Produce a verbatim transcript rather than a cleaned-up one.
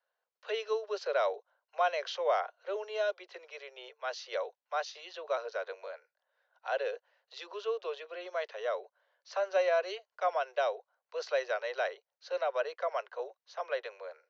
फैगौ बोसोराव मानेकश'आ रौनिया बिथोनगिरिनि मासियाव मासि जौगाहोजादोंमोन आरो जिगुजौ द'जिब्रै मायथाइयाव सानजायारि कामान्दआव बोस्लायजानायलाय सोनाबारि कामान्दखौ सामलायदोंमोन।